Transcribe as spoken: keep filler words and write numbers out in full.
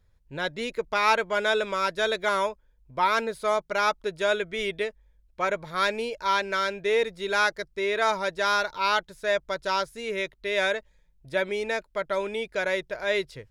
नदीक पार बनल माजलगाँव बान्हसँ प्राप्त जल बीड, परभानी आ नान्देड़ जिलाक तेरह हजार आठ सय पचासी हेक्टेयर जमीनक पटौनी करैत अछि।